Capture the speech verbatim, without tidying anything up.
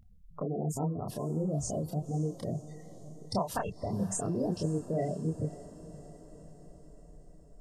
kommer ens andra få nya sig för att man inte tar fighten liksom. Egentligen lite, lite